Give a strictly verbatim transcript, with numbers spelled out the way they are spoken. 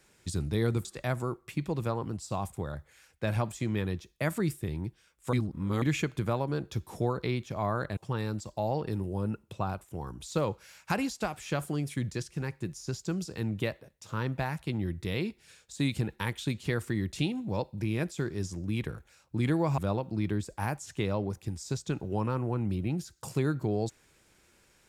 They are the first ever people development software that helps you manage everything from leadership development to core H R and plans all in one platform. So how do you stop shuffling through disconnected systems and get time back in your day so you can actually care for your team? Well, the answer is Leader. Leader will develop leaders at scale with consistent one-on-one meetings, clear goals,